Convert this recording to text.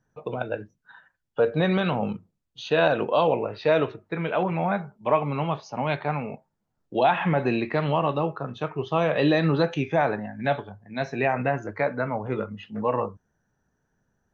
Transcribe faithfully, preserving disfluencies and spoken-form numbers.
مع الألف. فاتنين منهم شالوا، اه والله شالوا في الترم الاول مواد برغم ان هم في الثانويه كانوا. واحمد اللي كان ورا ده وكان شكله صايع الا انه ذكي فعلا، يعني نبغه الناس اللي هي عندها الذكاء ده موهبه مش مجرد